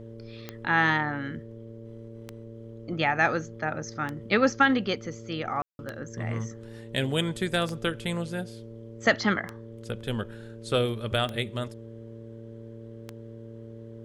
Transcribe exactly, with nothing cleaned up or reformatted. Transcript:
Um, yeah, that was that was fun. It was fun to get to see all of those guys. Mm-hmm. And when in two thousand thirteen was this? September. September. So about eight months.